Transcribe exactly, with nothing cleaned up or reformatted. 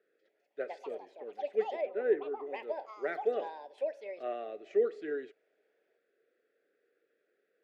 That's Study Stories Next Week. So today we're going to wrap up uh, the short series. Uh, the short series.